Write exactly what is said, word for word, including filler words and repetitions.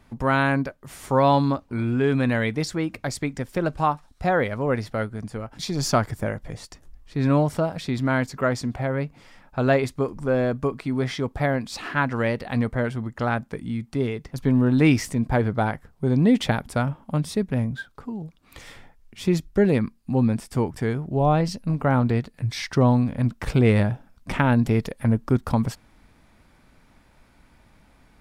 brand from Luminary. This week I speak to Philippa Perry. I've already spoken to her. She's a psychotherapist. She's an author. She's married to Grayson Perry. Her latest book, the book you wish your parents had read and your parents will be glad that you did, has been released in paperback with a new chapter on siblings. Cool. She's a brilliant woman to talk to. Wise and grounded and strong and clear, candid and a good conversation.